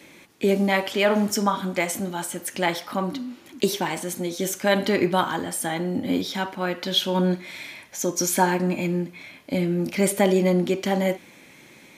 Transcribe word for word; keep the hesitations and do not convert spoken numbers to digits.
irgendeine Erklärung zu machen dessen, was jetzt gleich kommt. Ich weiß es nicht. Es könnte über alles sein. Ich habe heute schon sozusagen in, im kristallinen Gitternetz